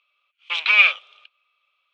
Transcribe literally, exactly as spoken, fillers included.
What's good?